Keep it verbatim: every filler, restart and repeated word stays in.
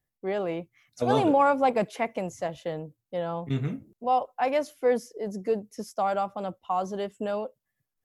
really. It's really more it. of like a check-in session, you know? Mm-hmm. Well, I guess first it's good to start off on a positive note.